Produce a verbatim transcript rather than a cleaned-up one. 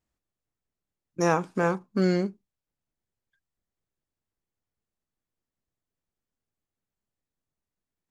Ja, ja. Hm.